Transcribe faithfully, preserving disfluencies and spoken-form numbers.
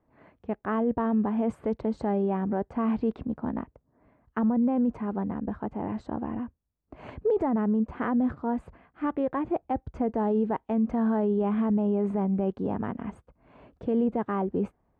که قلبم و حس چشاییم را تحریک می کند، اما نمی توانم به خاطرش آورم. می دانم این طعم خاص حقیقت ابتدایی و انتهایی همه زندگی من است. کلید قلبی است